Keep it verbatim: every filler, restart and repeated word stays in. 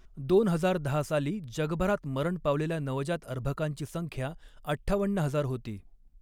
दोन हजार दहा साली जगभरात मरण पावलेल्या नवजात अर्भकांची संख्या अठ्ठावन्न हजार होती.